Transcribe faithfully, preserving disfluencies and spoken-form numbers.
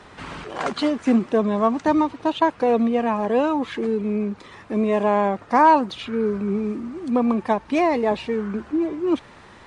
Ce simptome? Am avut, am avut așa că mi era rău și mi era cald și mă mânca pielea și nu știu.